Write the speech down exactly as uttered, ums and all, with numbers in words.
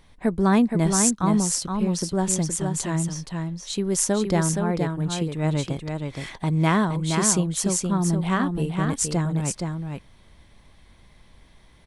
Her blindness, Her blindness almost appears almost a blessing, appears a blessing sometimes. sometimes. She was so she downhearted, so downhearted when she dreaded, when she dreaded it. it. And now, and now she seems so calm and happy, and happy when it's downright. When it's downright.